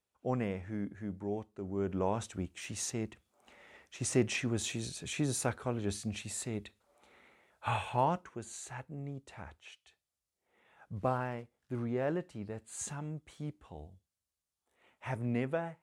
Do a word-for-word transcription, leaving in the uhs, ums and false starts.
One, who who brought the word last week, she said, she said she was she's she's a psychologist, and she said her heart was suddenly touched by the reality that some people have never